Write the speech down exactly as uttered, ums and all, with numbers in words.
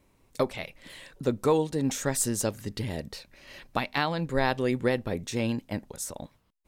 Okay, The Golden Tresses of the Dead by Alan Bradley, read by Jane Entwistle.